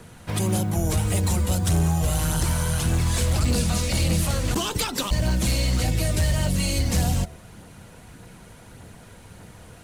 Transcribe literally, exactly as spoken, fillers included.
Tu la bua è colpa tua. Quando i bambini fanno oh, che meraviglia, che meraviglia.